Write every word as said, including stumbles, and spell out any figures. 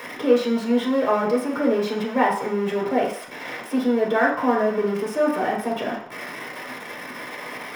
Occasions usually are a disinclination to rest in the usual place, seeking a dark corner beneath a sofa, et cetera.